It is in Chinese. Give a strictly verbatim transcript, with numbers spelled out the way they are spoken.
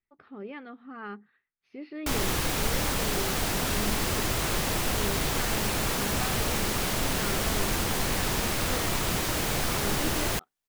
考验的话，其实也可以，